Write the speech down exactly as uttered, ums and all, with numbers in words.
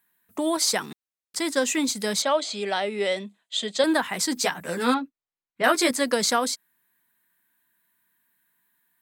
多想，这则讯息的消息来源是真的还是假的呢？了解这个消息